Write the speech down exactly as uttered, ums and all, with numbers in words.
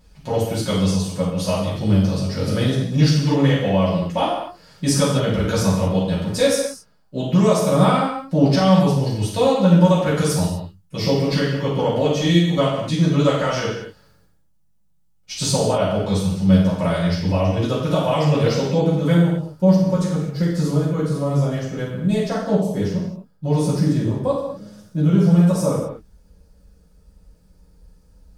просто искат да са супер досадни в момента да се чуят. За мен нищо друго не е по-важно от това. Искат да ме прекъснат работния процес. От друга страна, получавам възможността да не бъда прекъсван. Защото човек, като работи, когато тигне дори да каже ще се обадя по-късно в момента правя нещо важно или да пита важно да нещо, защото обикновено повечето пъти като човек те звъни, който те звъни за нещо, не е чак толкова успешно, може да се чуете един път и дори в момента са